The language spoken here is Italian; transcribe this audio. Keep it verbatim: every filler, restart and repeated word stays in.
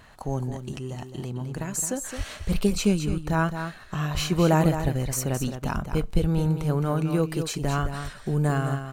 con il lemongrass perché ci aiuta a scivolare attraverso la vita. Peppermint è un olio che ci dà una